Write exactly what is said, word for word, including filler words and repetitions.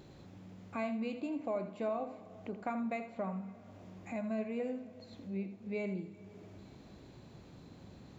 I am waiting for Geoff to come back from Amaryllis Ville.